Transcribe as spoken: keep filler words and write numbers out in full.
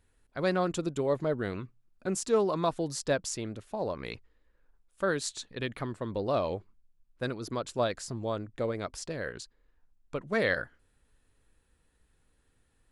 I went on to the door of my room, and still a muffled step seemed to follow me. First, it had come from below, then it was much like someone going upstairs. But where?